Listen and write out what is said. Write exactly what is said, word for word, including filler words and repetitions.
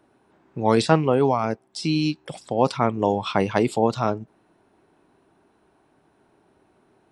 外甥女話知火炭路係喺火炭